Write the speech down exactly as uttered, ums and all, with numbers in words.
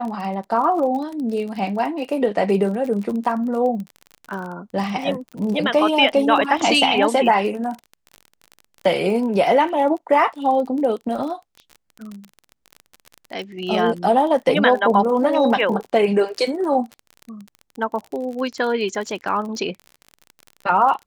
Ra ngoài là có luôn á, nhiều hàng quán ngay cái đường tại vì đường đó đường trung tâm luôn. Ờ, Là hạ nhưng nhưng những mà cái, có a, cái tiện gọi quán hải taxi sản gì nó không sẽ chị? đầy luôn đó. Tiện, dễ lắm, ra book Grab thôi cũng được nữa. Ừm. Tại vì, Ừ, ờm, ở đó là tiện nhưng mà vô nó cùng có luôn, nó ngay khu, mặt kiểu mặt tiền đường chính luôn. Ừm, nó có khu vui chơi gì cho trẻ con không chị? Có.